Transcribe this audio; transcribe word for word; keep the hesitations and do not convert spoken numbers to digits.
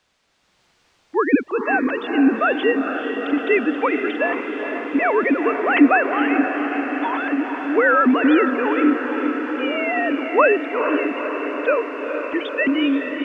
We're going to put that much in the budget to save the twenty percent. Now we're going to look line by line on where our money is going and what it's going in. So, you're spending